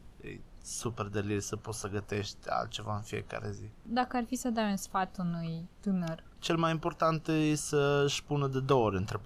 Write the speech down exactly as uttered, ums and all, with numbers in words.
e super delir să poți să gătești altceva în fiecare zi. Dacă ar fi să dai un sfat unui tânăr? Cel mai important e să-și pună de două ori întrebări